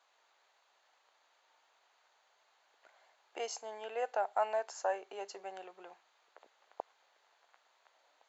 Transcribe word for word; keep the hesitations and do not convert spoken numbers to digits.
песня niletto анет сай я тебя не люблю